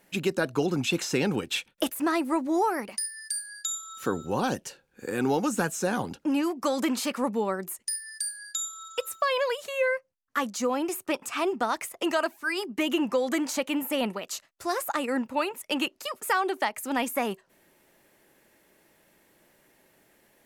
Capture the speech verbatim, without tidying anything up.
Did you get that Golden Chick sandwich? It's my reward. For what? And what was that sound? New Golden Chick rewards. It's finally here. I joined, spent ten bucks, and got a free Big and Golden Chicken sandwich. Plus, I earn points and get cute sound effects when I say,